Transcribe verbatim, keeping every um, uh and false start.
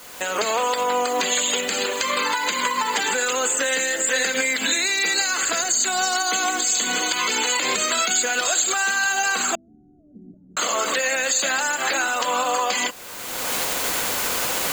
ועושה את זה מבלי לחשוש, שלוש מערכות חודש הקרוב.